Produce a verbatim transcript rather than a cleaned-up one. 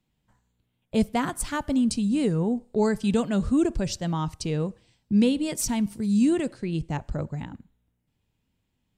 If that's happening to you, or if you don't know who to push them off to, maybe it's time for you to create that program.